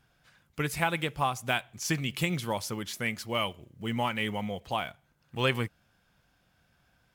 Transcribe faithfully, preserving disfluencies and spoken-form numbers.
But it's how to get past that Sydney Kings roster, which thinks, well, we might need one more player. We'll leave with